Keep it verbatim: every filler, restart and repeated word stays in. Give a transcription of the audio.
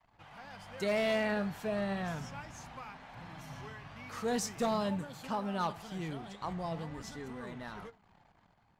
Damn, fam. Chris Dunn coming up huge. I'm loving this dude right now.